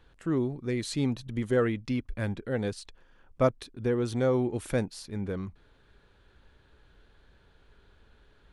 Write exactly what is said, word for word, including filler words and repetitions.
True, they seemed to be very deep and earnest, but there was no offense in them.